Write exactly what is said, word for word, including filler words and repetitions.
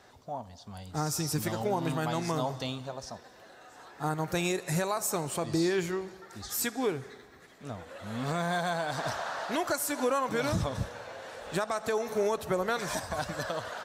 Com homens, mas... Ah, sim, você não, fica com homens, mas, mas não mama. Não tem relação. Ah, não tem relação, só isso, beijo. Isso. Segura? Não. Nunca segurou no peru? Não. Já bateu um com o outro, pelo menos? Não.